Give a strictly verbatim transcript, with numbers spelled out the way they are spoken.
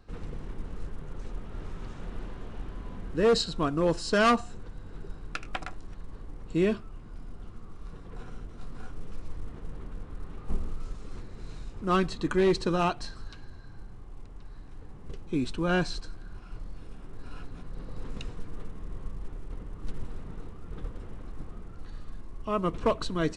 This is my north-south here. ninety degrees to that. East-west. I'm approximating